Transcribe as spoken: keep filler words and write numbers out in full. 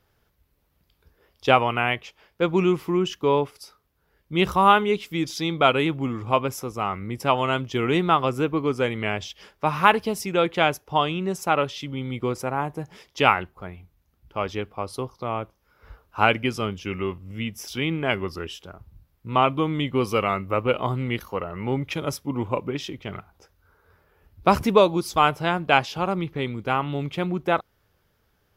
جوانک به بلور فروش گفت میخواهم یک ویترین برای بلورها بسازم. میتوانم جلوی مغازه بگذاریمش و هر کسی را که از پایین سراشیبی میگذرد جلب کنیم. تاجر پاسخ داد هرگز آن جلو ویترین نگذاشتم. مردم میگذرند و به آن میخورند. ممکن است بلورها بشکنند. وقتی با گوسفندهایم دشت‌ها را میپیمودم ممکن بود در